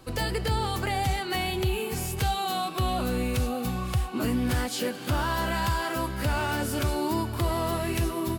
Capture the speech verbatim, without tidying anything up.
Так добре мені з тобою, ми наче пара, рука з рукою.